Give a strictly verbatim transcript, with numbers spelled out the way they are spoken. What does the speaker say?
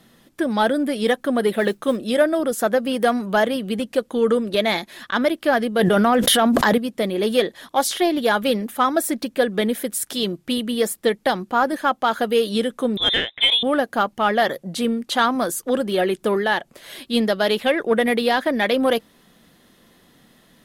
மருந்து இறக்குமதிகளுக்கும் இருநூறு சதவீதம் வரி விதிக்கக்கூடும் என அமெரிக்க அதிபர் டொனால்டு டிரம்ப் அறிவித்த நிலையில் ஆஸ்திரேலியாவின் pharmaceutical benefit scheme B B S திட்டம் பாதுகாப்பாகவே இருக்கும் மூல காப்பாளர் ஜிம் சாமஸ் உறுதியளித்துள்ளார். இந்த வரிகள் உடனடியாக நடைமுறை